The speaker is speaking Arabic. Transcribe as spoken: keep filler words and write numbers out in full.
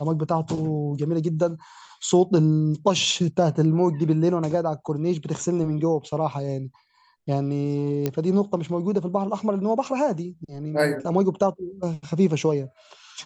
الخامات بتاعته جميله جدا. صوت الطش بتاعت الموج دي بالليل وانا قاعد على الكورنيش بتغسلني من جوه بصراحه يعني. يعني فدي نقطه مش موجوده في البحر الاحمر، لان هو بحر هادي يعني ايوه. الامواج بتاعته خفيفه شويه.